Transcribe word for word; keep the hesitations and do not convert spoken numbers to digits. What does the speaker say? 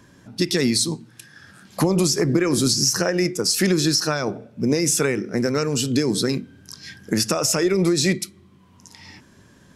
O que, que é isso? Quando os hebreus, os israelitas, filhos de Israel, Bnei Israel, ainda não eram judeus, hein? Eles saíram do Egito.